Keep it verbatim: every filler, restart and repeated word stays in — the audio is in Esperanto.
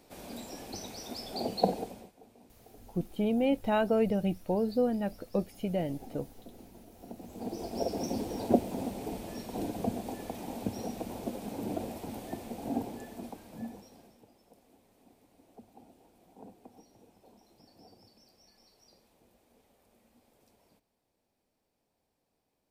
Kutime tagoj de ripozo en Okcidento.